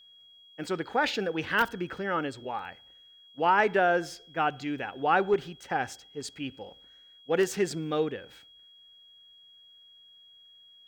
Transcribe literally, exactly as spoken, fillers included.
And so the question that we have to be clear on is why? Why does God do that? Why would he test his people? What is his motive?